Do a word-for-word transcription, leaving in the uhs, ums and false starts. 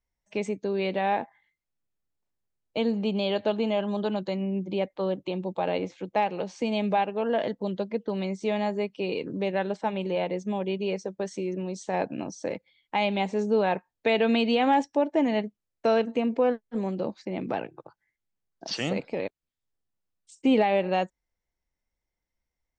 que si tuviera el dinero, todo el dinero del mundo, no tendría todo el tiempo para disfrutarlo. Sin embargo, lo- el punto que tú mencionas de que ver a los familiares morir y eso, pues sí es muy sad, no sé. Ahí me haces dudar, pero me iría más por tener el- todo el tiempo del mundo, sin embargo. No ¿Sí? sé, creo. Sí, la verdad.